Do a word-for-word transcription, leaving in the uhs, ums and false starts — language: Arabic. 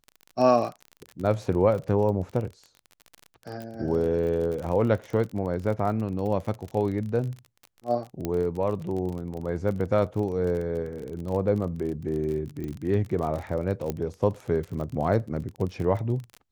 اه. في نفس الوقت هو مفترس. اه. وهقول لك شوية مميزات عنه، ان هو فكه قوي جدا. اه. وبرضو من المميزات بتاعته آه، ان هو دايما بي بي بي- بيهجم على الحيوانات او بيصطاد في في مجموعات، ما بيكونش لوحده.